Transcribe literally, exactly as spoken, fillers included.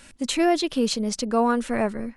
The true education is to go on forever.